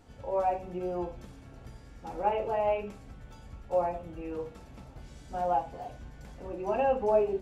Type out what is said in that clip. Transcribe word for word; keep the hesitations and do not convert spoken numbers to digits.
or I can do my right leg, or I can do my left leg. And what you want to avoid is